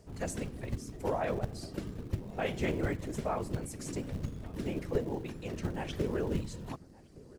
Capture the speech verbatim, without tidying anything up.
Testing phase for iOS. By January two thousand sixteen, Inkling will be internationally released